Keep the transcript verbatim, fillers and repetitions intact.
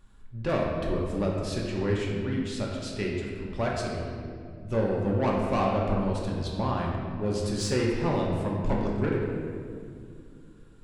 Doug to have let the situation reach such a stage of complexity, though the one thought uppermost in his mind was to save Helen from public ridicule.